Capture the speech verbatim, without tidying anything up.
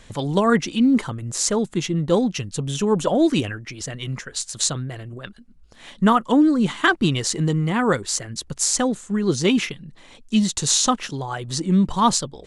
A large income in selfish indulgence absorbs all the energies and interests of some men and women. Not only happiness in the narrow sense, but self-realization is to such lives impossible.